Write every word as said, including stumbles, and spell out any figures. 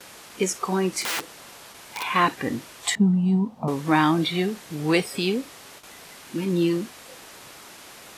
is going to happen to you, around you, with you, when you